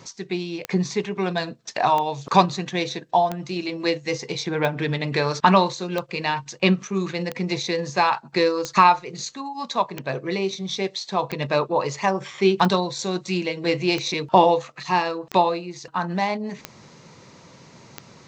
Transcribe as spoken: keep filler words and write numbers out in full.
to be a considerable amount of concentration on dealing with this issue around women and girls, and also looking at improving the conditions that girls have in school, talking about relationships, talking about what is healthy, and also dealing with the issue of how boys and men